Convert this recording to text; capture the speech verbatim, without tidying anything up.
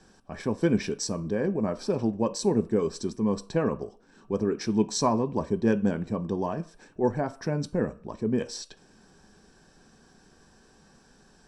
I shall finish it some day when I've settled what sort of ghost is the most terrible, whether it should look solid like a dead man come to life, or half-transparent like a mist.